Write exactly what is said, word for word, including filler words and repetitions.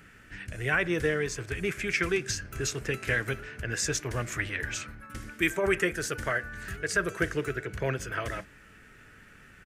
And the idea there is if there are any future leaks, this will take care of it, and the system will run for years. Before we take this apart, let's have a quick look at the components and how it operates.